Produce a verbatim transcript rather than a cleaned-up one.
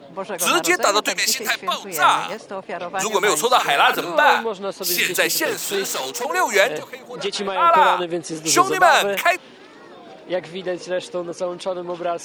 直接打到对面心态爆炸。如果没有抽到海拉怎么办？现在限时首充六元就可以获得海拉了，兄弟们开！Jak widać zresztą na załączonym obrazku.